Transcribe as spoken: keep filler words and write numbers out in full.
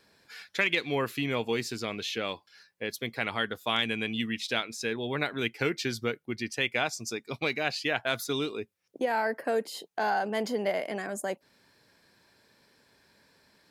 try to get more female voices on the show. It's been kind of hard to find. And then you reached out and said, well, we're not really coaches, but would you take us? And it's like, oh my gosh, yeah, absolutely. Yeah, our coach uh, mentioned it, and I was like,